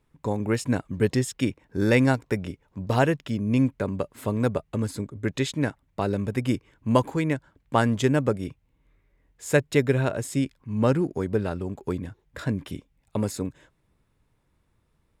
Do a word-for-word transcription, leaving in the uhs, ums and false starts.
ꯀꯣꯡꯒ꯭ꯔꯦꯁꯅ ꯕ꯭ꯔꯤꯇꯤꯁꯀꯤ ꯂꯩꯉꯥꯛꯇꯒꯤ ꯚꯥꯔꯠꯀꯤ ꯅꯤꯡꯇꯝꯕ ꯐꯪꯅꯕ ꯑꯃꯁꯨꯡ ꯕ꯭ꯔꯤꯇꯤꯁꯅ ꯄꯥꯜꯂꯝꯕꯗꯒꯤ ꯃꯈꯣꯏꯅ ꯄꯥꯟꯖꯅꯕꯒꯤ ꯁꯇ꯭ꯌꯒ꯭ꯔꯍ ꯑꯁꯤ ꯃꯔꯨꯑꯣꯏꯕ ꯂꯥꯜꯂꯣꯡ ꯑꯣꯏꯅ ꯈꯟꯈꯤ ꯑꯃꯁꯨꯡ